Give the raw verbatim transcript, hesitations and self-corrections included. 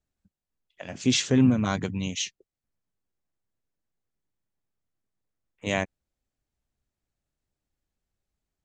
يعني مفيش فيلم ما عجبنيش يعني.